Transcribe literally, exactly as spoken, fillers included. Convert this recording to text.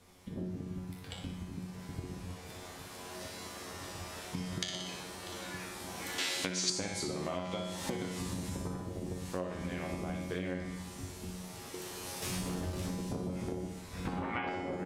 That's the stance that I'm after. Right in there on the main bearing.